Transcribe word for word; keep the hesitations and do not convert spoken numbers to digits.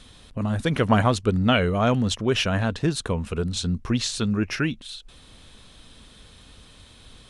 When I think of my husband now, I almost wish I had his confidence in priests and retreats.